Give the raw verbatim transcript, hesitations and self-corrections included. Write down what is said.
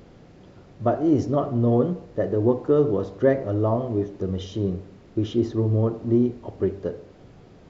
but it is not known that the worker was dragged along with the machine which is remotely operated